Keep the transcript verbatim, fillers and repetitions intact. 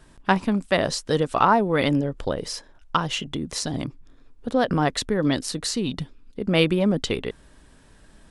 I confess that if I were in their place, I should do the same. But let my experiment succeed. It may be imitated.